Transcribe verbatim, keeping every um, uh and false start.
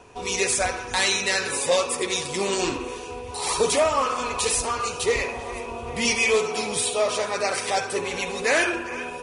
میرسد عین الفاطمیون. کجا اون کسانی که بیبی رو دوست داشتن و در خط بیبی بودن